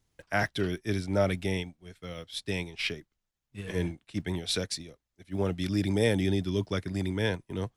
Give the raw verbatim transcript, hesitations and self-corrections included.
actor, it is not a game with uh, staying in shape yeah. and keeping your sexy up. If you want to be a leading man, you need to look like a leading man, you know?